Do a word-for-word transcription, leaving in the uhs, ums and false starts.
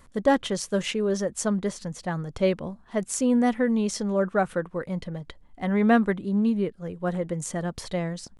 The Duchess, though she was at some distance down the table, had seen that her niece and Lord Rufford were intimate, and remembered immediately what had been said upstairs.